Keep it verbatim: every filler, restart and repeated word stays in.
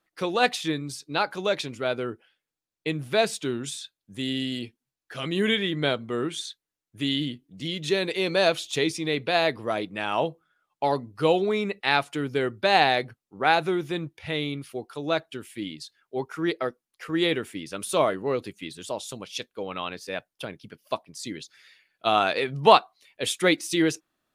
collections, not collections, rather, investors, the community members, the D-Gen M Fs chasing a bag right now, are going after their bag rather than paying for collector fees or, crea- or creator fees. I'm sorry, royalty fees. There's all so much shit going on. It's, I'm trying to keep it fucking serious. Uh, but a straight serious